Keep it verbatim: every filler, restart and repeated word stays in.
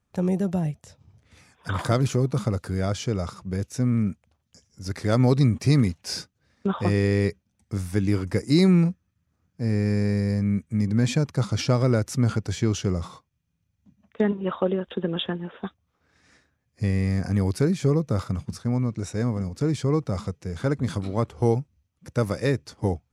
תמיד הבית. אני חייב לשאול אותך על הקריאה שלך. בעצם זו קריאה מאוד אינטימית. נכון. אה, ולרגעים אה, נדמה שאת ככה שרה לעצמך את השיר שלך. כן, יכול להיות שזה מה שאני עושה. Uh, אני רוצה לשאול אותך, אנחנו צריכים עוד מעט לסיים, אבל אני רוצה לשאול אותך, את uh, חלק מחבורת הו, כתב העת הו,